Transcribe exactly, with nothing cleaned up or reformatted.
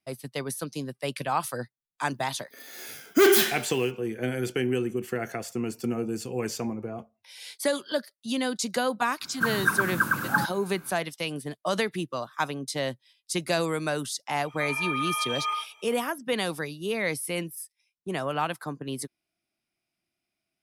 that there was something that they could offer and better. Absolutely. And it's been really good for our customers to know there's always someone about. So look, you know, to go back to the sort of the COVID side of things and other people having to, to go remote, uh, whereas you were used to it, it has been over a year since, you know, a lot of companies